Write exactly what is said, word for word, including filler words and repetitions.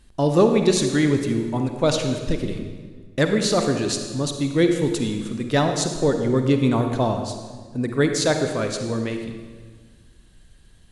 Although we disagree with you on the question of picketing, every suffragist must be grateful to you for the gallant support you are giving our cause and the great sacrifice you are making.